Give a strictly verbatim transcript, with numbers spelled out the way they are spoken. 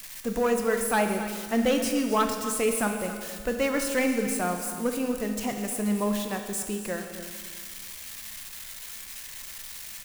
The boys were excited, and they too wanted to say something, but they restrained themselves, looking with intentness and emotion at the speaker.